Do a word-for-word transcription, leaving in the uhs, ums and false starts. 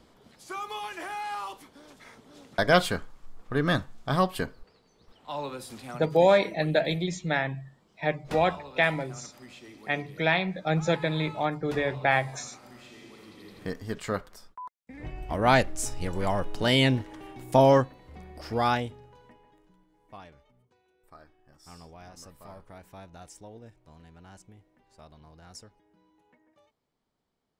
Someone help! I got you. What do you mean? I helped you. All of us in town. The boy and the Englishman had bought camels and climbed uncertainly onto their backs. He, he tripped. Alright, here we are playing Far Cry five. five, yes. I don't know why Number I said five. Far Cry five that slowly. Don't even ask me, so I don't know the answer.